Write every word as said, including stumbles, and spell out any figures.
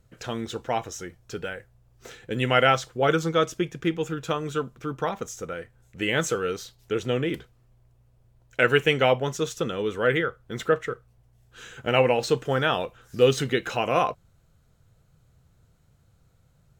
tongues or prophecy today. And you might ask, why doesn't God speak to people through tongues or through prophets today? The answer is, there's no need. Everything God wants us to know is right here in Scripture. And I would also point out, those who get caught up